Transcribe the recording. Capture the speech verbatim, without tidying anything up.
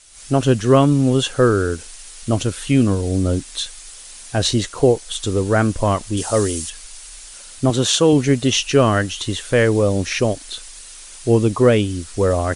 Not a drum was heard, not a funeral note, as his corpse to the rampart we hurried. Not a soldier discharged his farewell shot, o'er the grave where our